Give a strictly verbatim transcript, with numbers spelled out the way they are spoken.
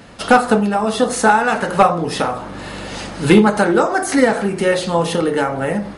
שכח את המילה עושר, סעלה, אתה כבר מאושר. ואם אתה לא מצליח להתייאש מהעושר לגמרי,